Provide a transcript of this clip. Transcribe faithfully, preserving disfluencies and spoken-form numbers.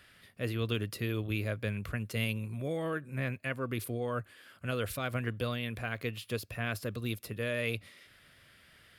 As you alluded to, we have been printing more than ever before. Another five hundred billion dollars package just passed, I believe, today.